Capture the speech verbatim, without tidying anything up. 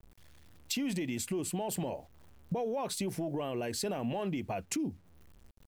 Tuesday dey slow small small, but work still full ground like say na Monday part two.